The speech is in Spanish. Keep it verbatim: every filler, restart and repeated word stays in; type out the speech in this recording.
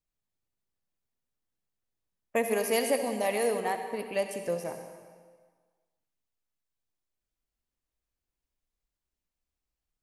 Prefiero ser el secundario de una película exitosa.